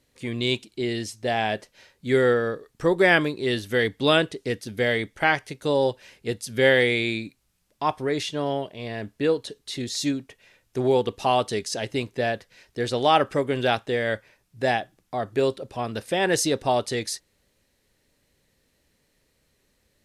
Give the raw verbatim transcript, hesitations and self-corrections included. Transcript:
unique is that your programming is very blunt, it's very practical, it's very operational and built to suit the world of politics. I think that there's a lot of programs out there that are built upon the fantasy of politics.